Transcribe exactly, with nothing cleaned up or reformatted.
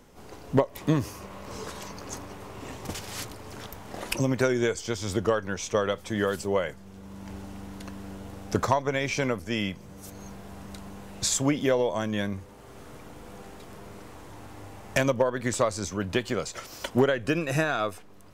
But mm, let me tell you this, just as the gardeners start up two yards away. The combination of the sweet yellow onion and the barbecue sauce is ridiculous. What I didn't have